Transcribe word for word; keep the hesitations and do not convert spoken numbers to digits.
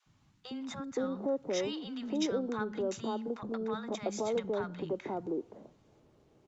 In total, In total three individual publicly apologized to the public.